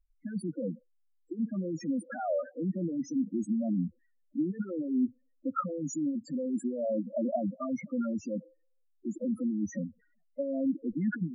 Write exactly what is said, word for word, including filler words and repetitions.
Here's the thing. Information is power. Information is money. Literally, the currency of today's world of, of entrepreneurship is information. And if you can